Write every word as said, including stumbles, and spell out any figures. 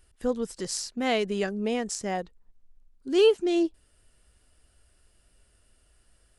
Filled with dismay, the young man said, "Leave me."